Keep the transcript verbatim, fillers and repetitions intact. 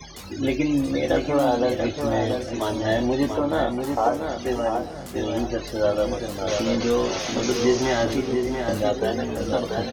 लेकिन मेरा थोड़ा अलग इसमें मानना है। मुझे तो ना मुझे तो ना दीवानी सबसे ज़्यादा पसंद आती है, जो मतलब जिसमें आती जिसमें आ जाता है ना।